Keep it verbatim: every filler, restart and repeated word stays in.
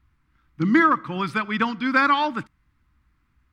The miracle is that we don't do that all the time.